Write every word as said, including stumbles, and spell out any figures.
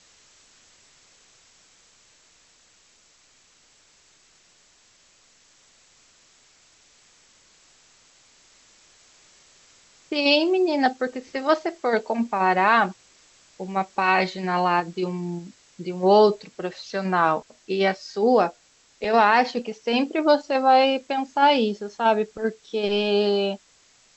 Sim, menina, porque se você for comparar uma página lá de um, de um outro profissional e a sua, eu acho que sempre você vai pensar isso, sabe? Porque